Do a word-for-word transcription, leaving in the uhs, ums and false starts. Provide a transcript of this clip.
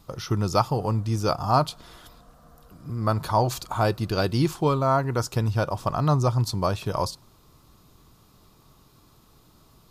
schöne Sache. Und diese Art, man kauft halt die drei D-Vorlage, das kenne ich halt auch von anderen Sachen, zum Beispiel aus